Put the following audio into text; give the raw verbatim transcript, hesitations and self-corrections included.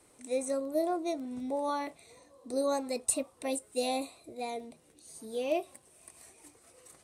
There's a little bit more blue on the tip right there than here.